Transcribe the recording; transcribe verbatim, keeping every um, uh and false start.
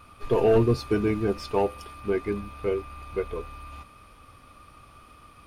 After all the spinning had stopped, Megan felt better.